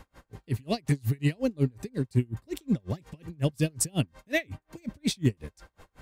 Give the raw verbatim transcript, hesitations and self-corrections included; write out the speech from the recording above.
If you like this video and learned a thing or two, clicking the like button helps out a ton. And hey, we appreciate it.